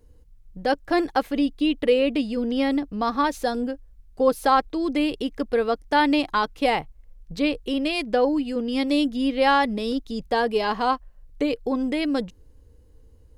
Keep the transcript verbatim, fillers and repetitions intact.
दक्खन अफ्रीकी trade union महासंघ COSATU दे इक प्रवक्ता ने आखेआ ऐ जे इ'नें दऊ यूनियनें गी रिहा नेईं कीता गेआ हा ते उं'दे मजूद